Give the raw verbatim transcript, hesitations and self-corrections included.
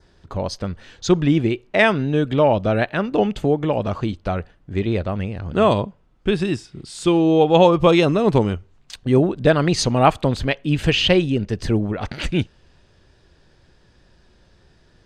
podcasten, så blir vi ännu gladare än de två glada skitar vi redan är. Hörni. Ja, precis. Så vad har vi på agendan då, Tommy? Jo, denna midsommarafton som jag i och för sig inte tror att ni